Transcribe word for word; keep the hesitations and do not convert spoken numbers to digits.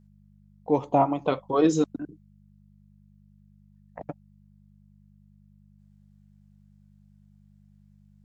cortar muita coisa.